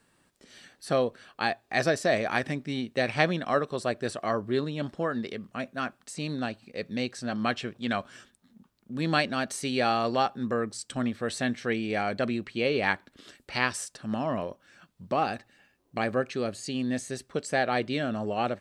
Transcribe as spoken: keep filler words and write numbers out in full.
So, I, as I say, I think the that having articles like this are really important. It might not seem like it makes much of, you know, we might not see uh, Lautenberg's twenty-first century uh, W P A Act pass tomorrow, but by virtue of seeing this, this puts that idea in a lot of